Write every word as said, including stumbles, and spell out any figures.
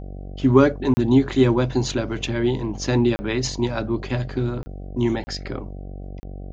He worked in the Nuclear Weapons Laboratory in Sandia Base near Albuquerque, New Mexico.